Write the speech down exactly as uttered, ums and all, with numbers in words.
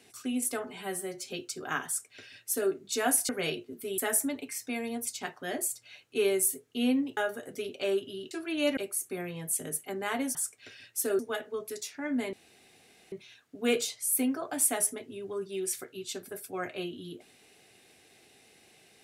please don't hesitate to ask. So just to rate, the assessment experience checklist is in of the A E to reiterate experiences, and that is so what will determine which single assessment you will use for each of the four A E